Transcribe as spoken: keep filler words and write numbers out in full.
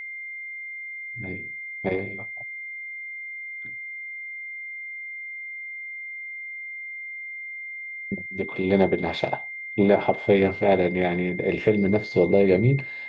أيوه أيوه. دي كلنا بنعشقها. لا حرفيا فعلا يعني الفيلم نفسه والله جميل.